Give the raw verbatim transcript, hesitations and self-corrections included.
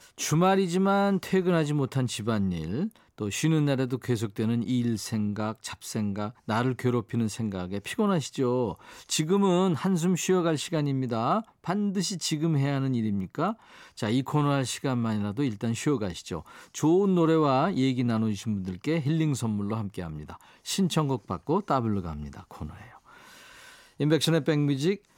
주말이지만 퇴근하지 못한 집안일, 또 쉬는 날에도 계속되는 일 생각, 잡생각, 나를 괴롭히는 생각에 피곤하시죠? 지금은 한숨 쉬어갈 시간입니다. 반드시 지금 해야 하는 일입니까? 자, 이 코너 할 시간만이라도 일단 쉬어가시죠. 좋은 노래와 얘기 나눠주신 분들께 힐링 선물로 함께합니다. 신청곡 받고 따블로 갑니다. 코너예요. 인백션의 백뮤직,